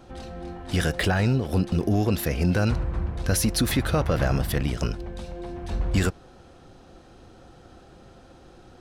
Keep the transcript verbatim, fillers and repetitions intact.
Ihre kleinen, runden Ohren verhindern, dass sie zu viel Körperwärme verlieren. Ihre